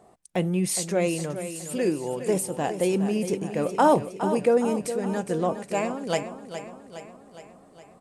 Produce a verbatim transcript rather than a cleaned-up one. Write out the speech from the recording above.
a new strain of flu or this or that, they immediately go, oh, are we going into another lockdown? Like, like, like.